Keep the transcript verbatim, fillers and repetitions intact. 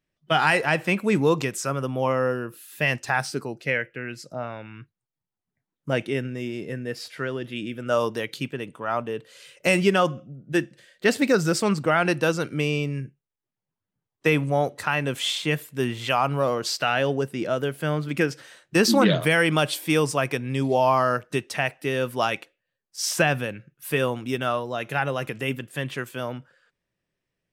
But I, I think we will get some of the more fantastical characters, um, like in the in this trilogy, even though they're keeping it grounded. And you know, the just because this one's grounded doesn't mean they won't kind of shift the genre or style with the other films, because this one yeah. very much feels like a noir detective, like Seven film, you know, like kind of like a David Fincher film.